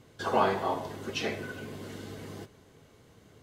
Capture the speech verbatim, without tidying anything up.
crying out for change.